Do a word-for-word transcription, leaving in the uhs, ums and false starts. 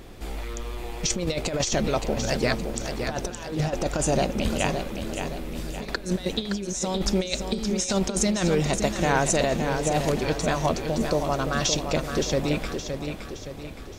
és minél kevesebb lapom legyen. Tehát ráülhetek az eredményre. Közben így viszont, még, így viszont azért nem ülhetek rá az eredményre, hogy ötvenhat ponton van, a másik kettő pedig